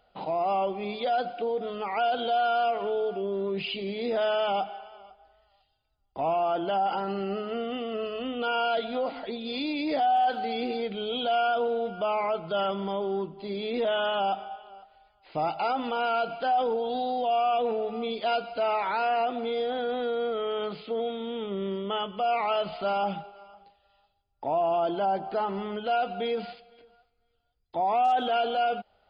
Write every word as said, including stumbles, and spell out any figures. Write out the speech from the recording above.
خاوية على عروشها قال أنى يحيي هذه الله بعد موتها فأماته الله مئة عام ثم بعثه قال كم لبثت قال لبثت